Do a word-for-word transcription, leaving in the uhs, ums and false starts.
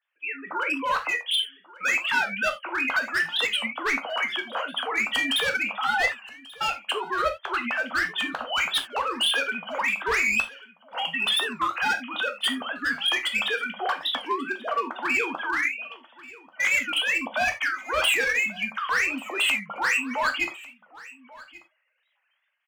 In the gray markets, they tagged up three hundred sixty-three points at one twenty-two seventy-five. October up three hundred two points, one oh seven forty-three. While December A D was up two hundred sixty-seven points to close at one oh three oh three. And the same factor, Russia and Ukraine pushing grain markets.